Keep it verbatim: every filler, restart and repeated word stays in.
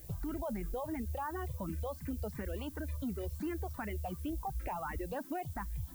Turbo de doble entrada con dos punto cero litros y doscientos cuarenta y cinco caballos de fuerza.